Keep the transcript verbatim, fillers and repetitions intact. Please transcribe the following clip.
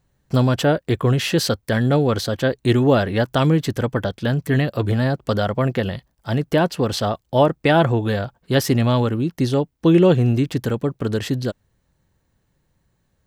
रत्नमाच्या एकुणीसशें सत्त्याणव वर्साच्या इरुवार ह्या तमिळ चित्रपटांतल्यान तिणें अभिनयांत पदार्पण केलें आनी त्याच वर्सा और प्यार हो गया ह्या सिनेमावरवीं तिचो पयलो हिंदी चित्रपट प्रदर्शीत जालो.